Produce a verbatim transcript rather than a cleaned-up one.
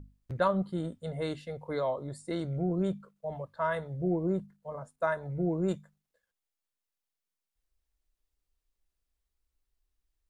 donkey in Haitian Creole. You say bourrique one more time, bourrique one last time, bourrique.